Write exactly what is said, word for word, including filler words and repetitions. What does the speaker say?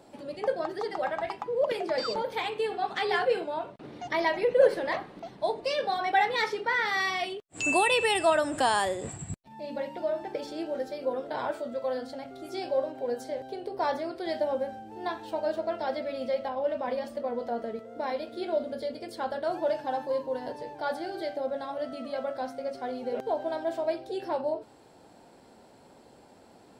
তুমি কিন্তু বন্ধুদের সাথে ওয়াটার পার্কে খুব এনজয় করো। Thank you mom, I love you mom. I love you two সোনা। ওকে মম, এবার আমি আসি, বাই। গরিবের গরমকাল। এইবার একটু গরমটা বেশিই পড়েছে, এই গরমটা আর সহ্য করা যাচ্ছে না, কি যে গরম পড়েছে। কিন্তু কাজেও তো যেতে হবে না, সকাল সকাল কাজে বেরিয়ে যাই, তাহলে বাড়ি আসতে পারবো তাড়াতাড়ি। বাইরে কি রোদ উঠেছে, এদিকে ছাতাটাও ঘরে খারাপ হয়ে পড়ে আছে, কাজেও যেতে হবে, না হলে দিদি আবার কাজ থেকে ছাড়িয়ে দেবে। তখন আমরা সবাই কি খাবো?